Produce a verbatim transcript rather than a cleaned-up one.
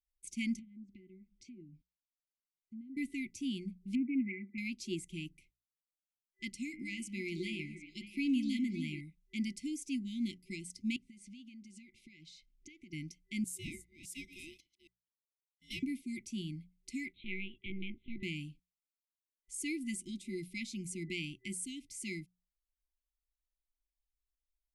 It's ten times better, too. Number thirteen, vegan raspberry cheesecake. A tart raspberry layer, a creamy lemon layer, and a toasty walnut crust make this vegan dessert fresh, decadent, and so, so good. Number fourteen, tart cherry and mint sorbet. Serve this ultra-refreshing sorbet as soft serve.